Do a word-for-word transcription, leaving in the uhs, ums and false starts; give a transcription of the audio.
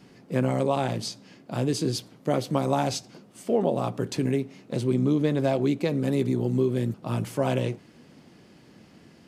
in our lives. Uh, this is perhaps my last formal opportunity as we move into that weekend. Many of you will move in on Friday.